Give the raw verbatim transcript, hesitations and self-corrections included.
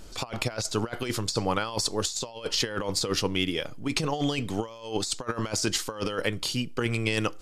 podcast directly from someone else or saw it shared on social media. We can only grow, spread our message further, and keep bringing in